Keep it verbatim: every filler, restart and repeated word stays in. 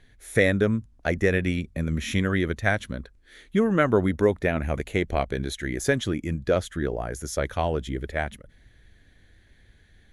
Fandom, identity, and the machinery of attachment. You'll remember we broke down how the K-pop industry essentially industrialized the psychology of attachment.